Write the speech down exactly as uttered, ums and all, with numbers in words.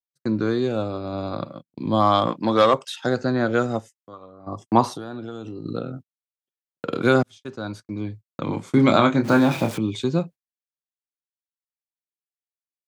إسكندرية ما ما جرّبتش حاجة تانية غيرها في في مصر يعني غير ال غيرها في الشتا يعني إسكندرية. طب وفي م أماكن تانية أحلى في الشتا؟